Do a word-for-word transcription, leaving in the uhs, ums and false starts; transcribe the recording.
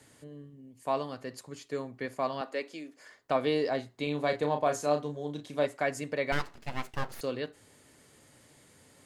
Hum, falam até, desculpa te interromper, falam até que talvez a gente tenha, vai ter uma parcela do mundo que vai ficar desempregado porque vai ficar obsoleto.